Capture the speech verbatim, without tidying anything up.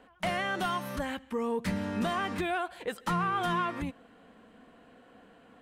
And all flat broke, my girl is all I re